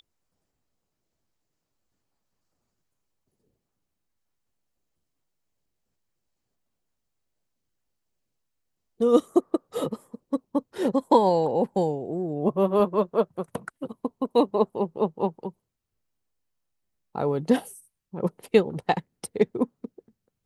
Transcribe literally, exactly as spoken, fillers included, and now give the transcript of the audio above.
Oh, oh, ooh. I would, I would feel bad too.